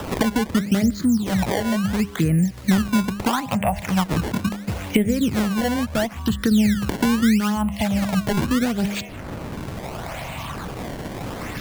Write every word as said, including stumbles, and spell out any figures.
Das ist mit Menschen, die ihren eigenen Weg gehen, manchmal getan und oft überrufen. Wir reden über Sinn, Selbstbestimmung, Krisen, Neuanfänge und darüber, was